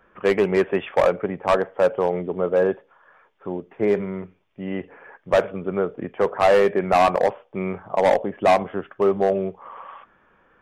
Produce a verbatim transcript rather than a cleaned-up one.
regelmäßig, vor allem für die Tageszeitung Junge Welt, zu Themen, die im weitesten Sinne die Türkei, den Nahen Osten, aber auch islamische Strömungen